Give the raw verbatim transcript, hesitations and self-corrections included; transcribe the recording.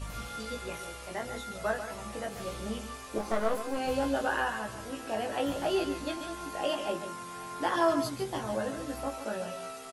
كتير، يعني الكلام مش مجرد كلام كده بيرميه وخلاص ويلا بقى هتقول كلام اي اي يلمس اي حاجه. لا هو مش كده، هو لازم نفكر يعني